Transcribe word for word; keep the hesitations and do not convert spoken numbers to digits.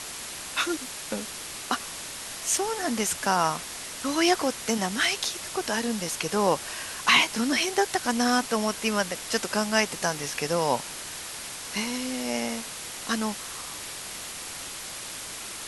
うん。あ、そうなんですか。洞爺湖って名前聞いたことあるんですけど、あれ、どの辺だったかなと思って今ねちょっと考えてたんですけど、へえ、あの、